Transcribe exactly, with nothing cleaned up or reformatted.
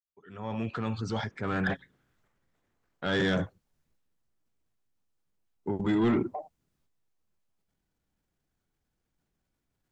ان هو ممكن انقذ واحد كمان. ايوه. وبيقول